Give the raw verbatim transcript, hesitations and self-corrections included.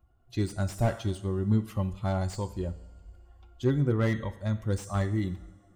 and statues were removed from Hagia Sophia. During the reign of Empress Irene,